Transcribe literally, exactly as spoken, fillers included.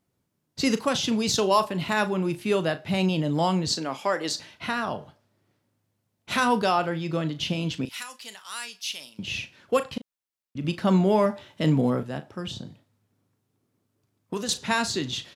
See, the question we so often have when we feel that panging and longness in our heart is, how? How, God, are you going to change me? How can I change? What can I do to become more and more of that person? Well, this passage